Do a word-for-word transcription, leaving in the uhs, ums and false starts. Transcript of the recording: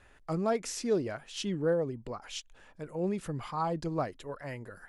Unlike Celia, she rarely blushed, and only from high delight or anger.